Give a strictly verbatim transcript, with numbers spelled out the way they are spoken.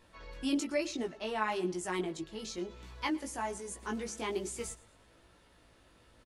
The integration of A I in design education emphasizes understanding systems